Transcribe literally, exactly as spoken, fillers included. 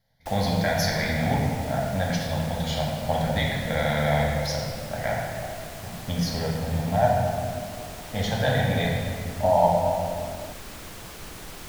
konzultáció indul, nem is tudom pontosan hatodik, legalább mint szülők mondjuk már, és hát elérni a